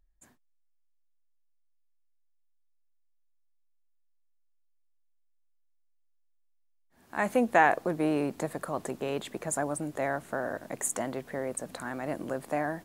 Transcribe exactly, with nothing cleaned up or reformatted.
I think that would be difficult to gauge because I wasn't there for extended periods of time. I didn't live there.